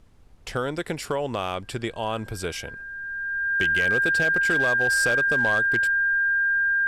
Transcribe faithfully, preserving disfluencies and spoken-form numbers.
Turn the control knob to the on position. Begin with the temperature level set at the mark between